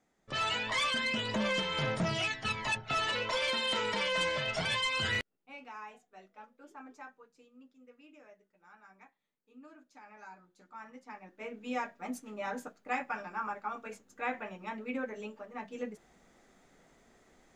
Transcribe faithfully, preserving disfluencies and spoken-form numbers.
Hey guys, welcome to Samacha Pochi. இன்னைக்கு இந்த video எதுக்குன்னா நாங்க இன்னொரு சேனல் ஆரம்பிச்சிருக்கோம். அந்த சேனல் பேர் V R Twins. நீங்க யாரும் subscribe பண்ணலனா மறக்காம போய் subscribe பண்ணிருங்க. அந்த வீடியோட லிங்க் வந்து நான் கீழ